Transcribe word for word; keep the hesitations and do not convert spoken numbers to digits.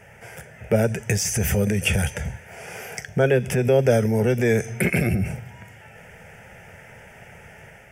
بعد استفاده کرد. من ابتدا در مورد